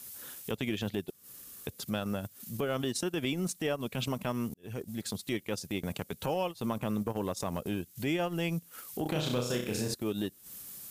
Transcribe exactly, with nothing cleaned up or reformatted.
Jag tycker det känns lite men börjar han visa lite vinst igen, då kanske man kan liksom styrka sitt egna kapital så man kan behålla samma utdelning och kanske bara sänka sin skuld lite